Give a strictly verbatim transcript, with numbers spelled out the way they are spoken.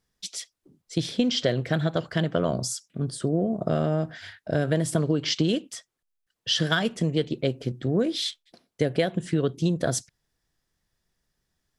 sich hinstellen kann, hat auch keine Balance. Und so, äh, äh, wenn es dann ruhig steht, schreiten wir die Ecke durch. Der Gärtenführer dient als